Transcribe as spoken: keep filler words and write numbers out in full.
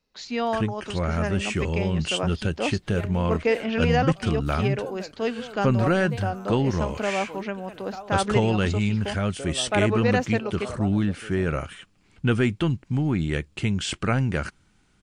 o otros que salen ¿no? pequeños trabajitos, porque en realidad lo que yo quiero o estoy buscando aumentando es un trabajo remoto estable para volver a hacer lo que Na bheith dunt mui a King Sprangach